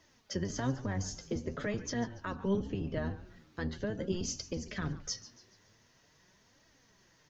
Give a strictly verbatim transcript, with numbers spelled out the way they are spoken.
To the southwest is the crater Abulfeda, and further east is Kant.